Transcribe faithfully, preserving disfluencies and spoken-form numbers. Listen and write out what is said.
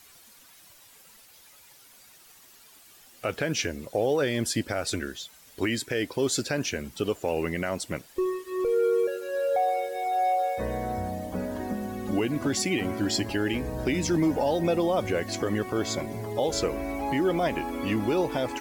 Attention all A M C passengers. Please pay close attention to the following announcement. When proceeding through security, please remove all metal objects from your person. Also, be reminded you will have to